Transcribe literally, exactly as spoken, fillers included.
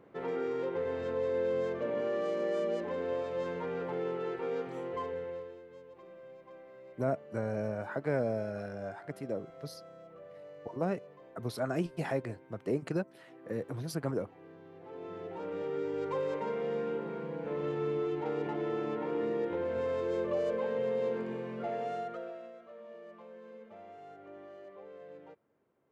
لا ده حاجة حاجة تقيلة أوي. بص والله، بص أنا أي حاجة مبدئيا كده. آه، المسلسل جامد أوي.